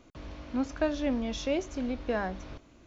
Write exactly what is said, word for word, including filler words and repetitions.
ну скажи мне шесть или пять